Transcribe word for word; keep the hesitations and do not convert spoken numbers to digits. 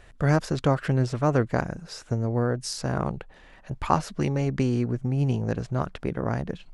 Perhaps his doctrine is of other guise than the words sound, and possibly may be with meaning that is not to be derided.